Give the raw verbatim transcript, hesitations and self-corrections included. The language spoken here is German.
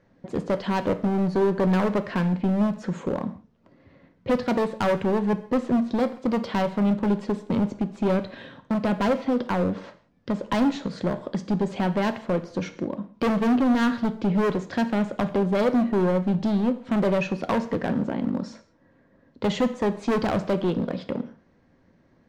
Jetzt ist der Tatort nun so genau bekannt wie nie zuvor. Petra B.'s Auto wird bis ins letzte Detail von den Polizisten inspiziert und dabei fällt auf, das Einschussloch ist die bisher wertvollste Spur. Dem Winkel nach liegt die Höhe des Treffers auf derselben Höhe wie die, von der der Schuss ausgegangen sein muss. Der Schütze zielte aus der Gegenrichtung.